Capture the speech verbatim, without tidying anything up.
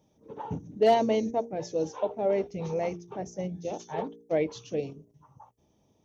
Their main purpose was operating light passenger and freight trains.